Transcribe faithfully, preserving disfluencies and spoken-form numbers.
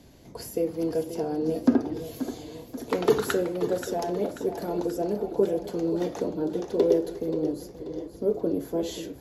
gusevinga cyane tugende gusevinga cyane bikambuza no gukora utuntu nk'utu nka dutoya twimuze ariko nifashe